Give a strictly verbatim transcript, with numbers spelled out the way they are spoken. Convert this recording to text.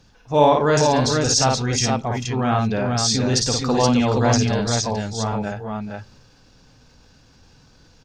For residents of the sub-region of Rwanda, see list of colonial residents of Rwanda.